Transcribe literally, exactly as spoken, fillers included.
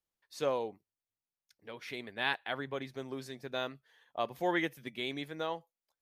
So no shame in that. Everybody's been losing to them. Uh, before we get to the game, even though,